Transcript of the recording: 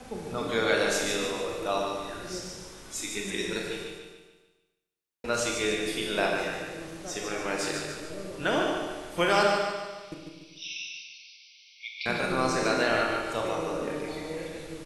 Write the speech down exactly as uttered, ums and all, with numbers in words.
No creo que haya sido Estados Unidos, sí que tiene. Así que Finlandia, siempre me pareció. ¿No? ¿Fueron? Antes Nueva Zelanda y ahora estamos hablando de